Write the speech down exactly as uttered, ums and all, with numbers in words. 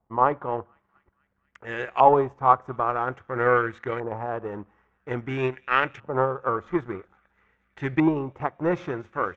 Michael uh, always talks about entrepreneurs going ahead and, and being entrepreneur, or excuse me, to being technicians first.